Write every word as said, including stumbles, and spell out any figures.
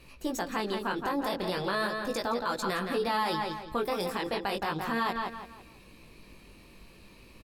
ทีมสาวไทยมีความตั้งใจเป็นอย่างมากที่จะต้องเอาชนะให้ได้ผลการแข่งขันเป็นไปตามคาด